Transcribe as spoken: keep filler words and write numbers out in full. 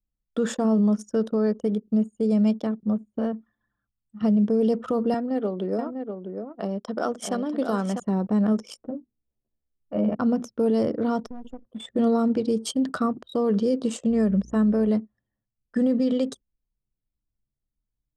Duş alması, tuvalete gitmesi, yemek yapması, hani, böyle problemler oluyor. Problemler oluyor. Eee, tabii Eee, alışana tabii güzel alışa mesela ben alıştım. Eee, ama t böyle rahatına çok düşkün olan biri için kamp zor diye düşünüyorum. Sen böyle günübirlik